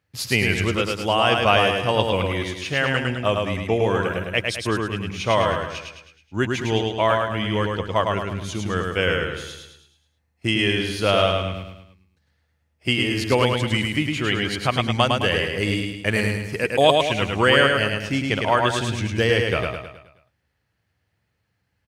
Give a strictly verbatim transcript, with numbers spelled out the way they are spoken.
Steen is with us live via telephone. He is chairman of the board and expert in charge, Ritual Art New York Department of Consumer Affairs. He is um, he is going to be featuring this coming Monday a, an, an auction of rare, antique, and artisan Judaica.